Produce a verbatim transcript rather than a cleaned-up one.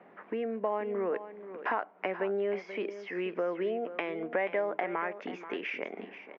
Wimborne Road, Park Avenue Suites River Wing and Braddell M R T Station.